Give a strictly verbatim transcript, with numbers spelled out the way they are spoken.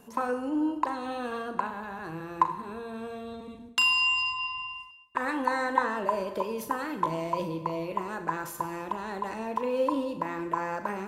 phân ta bà angana lệ thị xá đề bệ ra bạc xà ra đa ri bàn đà bàn